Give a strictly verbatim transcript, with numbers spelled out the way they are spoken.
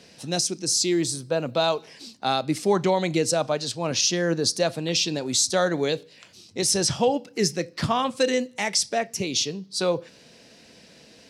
And that's what this series has been about. Uh, before Dorman gets up, I just want to share this definition that we started with. It says, hope is the confident expectation. So